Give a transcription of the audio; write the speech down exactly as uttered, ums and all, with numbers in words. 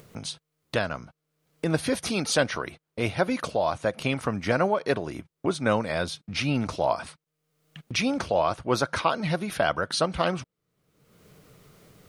Denim. In the fifteenth century, a heavy cloth that came from Genoa, Italy, was known as jean cloth. Jean cloth was a cotton-heavy fabric, sometimes